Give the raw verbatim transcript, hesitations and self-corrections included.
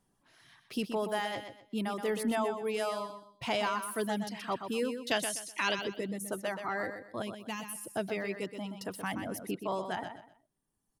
people that, you know, there's no real payoff for them to help you just out of the goodness of their heart. Like, that's a very good thing to find those people that